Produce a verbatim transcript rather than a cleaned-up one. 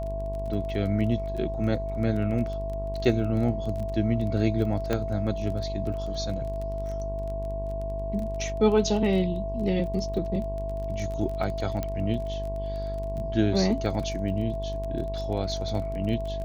Donc euh, minutes, euh, combien, combien le nombre, quel est le nombre de minutes réglementaires d'un match de basketball professionnel? Tu peux redire les, les réponses s'il te plaît? Du coup, A quarante minutes, deux c'est Ouais. quarante-huit minutes, euh, trois soixante minutes,